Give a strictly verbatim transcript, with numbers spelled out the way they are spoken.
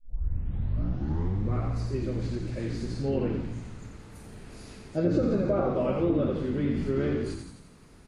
That is obviously the case this morning. And there's something about the Bible that as we read through it,